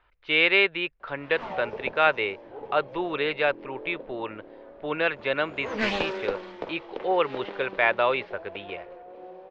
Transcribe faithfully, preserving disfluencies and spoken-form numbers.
चेह्रे दी खंडत तंत्रिका दे अधूरे जां त्रुटिपूर्ण पुनर्जनन दी स्थिति च इक होर मुश्कल पैदा होई सकदी ऐ।